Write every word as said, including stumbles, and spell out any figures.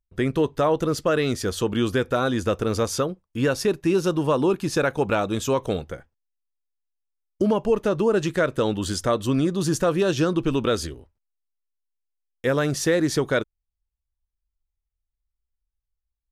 Tem total transparência sobre os detalhes da transação e a certeza do valor que será cobrado em sua conta. Uma portadora de cartão dos Estados Unidos está viajando pelo Brasil. Ela insere seu cartão